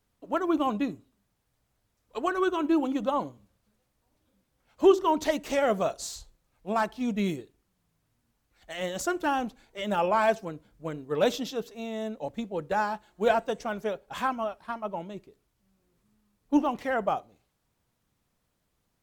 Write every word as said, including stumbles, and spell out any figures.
What are we going to do? What are we going to do when you're gone? Who's going to take care of us like you did? And sometimes in our lives, when, when relationships end or people die, we're out there trying to figure out, how am I, how am I going to make it? Who's going to care about me?